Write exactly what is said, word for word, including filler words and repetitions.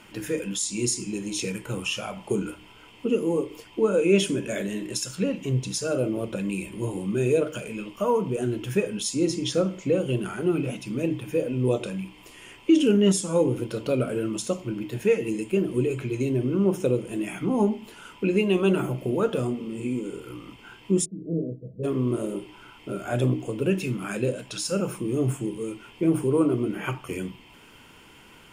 التفاعل السياسي الذي شاركه الشعب كله، ويشمل إعلان الاستقلال انتصارا وطنيا، وهو ما يرقى إلى القول بأن التفاعل السياسي شرط لا غنى عنه لاحتمال التفاعل الوطني. يجد الناس صعوبة في التطلع إلى المستقبل بتفاعل إذا كان أولئك الذين من المفترض أن يحموهم والذين منحوا قوتهم يسيئون استخدام عدم قدرتهم على التصرف وينفرون من حقهم.